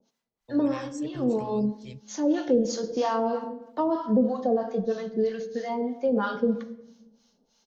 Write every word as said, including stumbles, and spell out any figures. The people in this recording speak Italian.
Ma ora io, secondo sai, io penso sia un po' dovuto all'atteggiamento dello studente, ma anche un po'